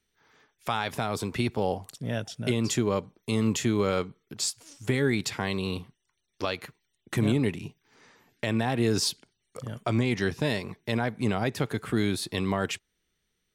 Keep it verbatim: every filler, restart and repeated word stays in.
five thousand people yeah, it's nuts. into a into a very tiny like community. Yeah. And that is yeah. a major thing. And I, you know, I took a cruise in March